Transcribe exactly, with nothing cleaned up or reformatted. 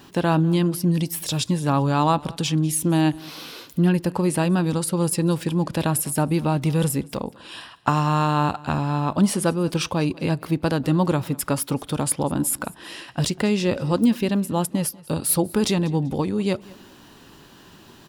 ktorá mne, musím říct, strašne zaujala, protože my sme měli takový zajímavý rozhovor s jednou firmou, ktorá sa zabýva diverzitou. A, a oni sa zabývajú trošku aj, jak vypadá demografická struktura Slovenska. A říkají, že hodně firm vlastne soupeří nebo bojuje